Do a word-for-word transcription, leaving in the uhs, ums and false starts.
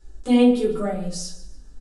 Thank you, Grace.